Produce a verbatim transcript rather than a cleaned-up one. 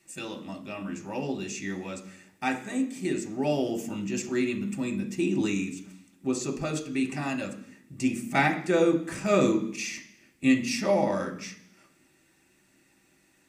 Philip Montgomery's role this year was, I think his role, from just reading between the tea leaves, was supposed to be kind of de facto coach in charge